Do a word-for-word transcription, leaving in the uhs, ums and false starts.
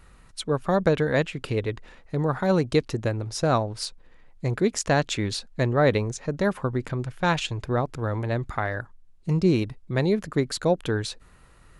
were far better educated and more highly gifted than themselves, and Greek statues and writings had therefore become the fashion throughout the Roman Empire. Indeed, many of the Greek sculptors